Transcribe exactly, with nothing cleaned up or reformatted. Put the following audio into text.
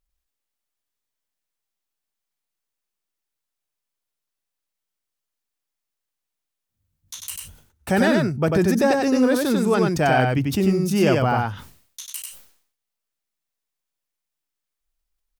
Canaan ba ta ji daɗin rashin zuwanta bikin jiya ba.